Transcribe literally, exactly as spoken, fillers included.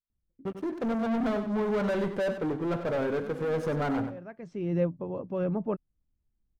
Pues sí, tenemos una muy buena lista de películas para ver este fin de De semana. verdad que sí, de- po- podemos poner